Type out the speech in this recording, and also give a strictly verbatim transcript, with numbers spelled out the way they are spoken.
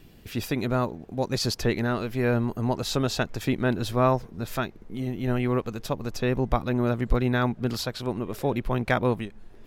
If you think about what this has taken out of you and, and what the Somerset defeat meant as well, the fact you you know you were up at the top of the table battling with everybody, now Middlesex have opened up a forty point gap over you.